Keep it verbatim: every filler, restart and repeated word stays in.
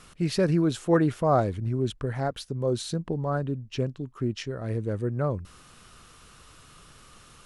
He said he was forty-five, and he was perhaps the most simple-minded, gentle creature I have ever known.